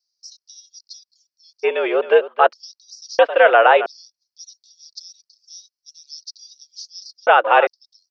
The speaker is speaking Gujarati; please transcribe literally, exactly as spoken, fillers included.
તેનું યુદ્ધ શસ્ત્ર લડાઈ આધારિત